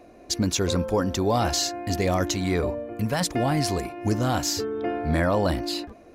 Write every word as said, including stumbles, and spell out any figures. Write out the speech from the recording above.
Investments are as important to us as they are to you. Invest wisely with us. Merrill Lynch.